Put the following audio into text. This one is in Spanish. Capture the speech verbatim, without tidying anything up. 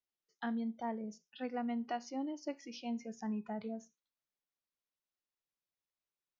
ambientales, reglamentaciones o exigencias sanitarias.